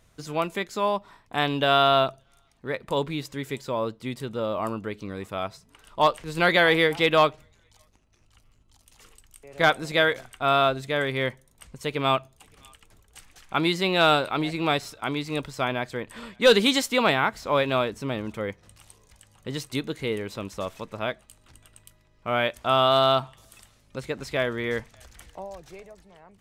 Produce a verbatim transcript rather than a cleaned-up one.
is one fix all, and uh, O P is three fix all due to the armor breaking really fast. Oh, there's another guy right here, J Dog. Crap, this guy, uh, this guy right here. Let's take him out. I'm using uh, I'm using my, I'm using a Poseidon axe right. Yo, did he just steal my axe? Oh wait, no, it's in my inventory. It just duplicated or some stuff. What the heck? All right, uh, let's get this guy over here. Oh, J Dog's my